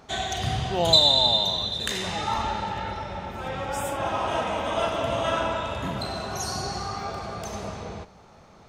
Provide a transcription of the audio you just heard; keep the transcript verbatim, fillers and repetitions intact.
와, 재밌다.